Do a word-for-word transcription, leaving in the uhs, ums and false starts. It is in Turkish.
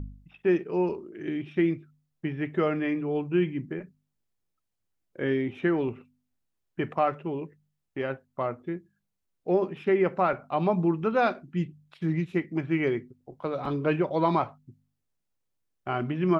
İşte o e, şeyin bizdeki örneğinde olduğu gibi e, şey olur. Bir parti olur. Siyasi parti. O şey yapar. Ama burada da bir çizgi çekmesi gerekir. O kadar angaja olamaz. Yani bizim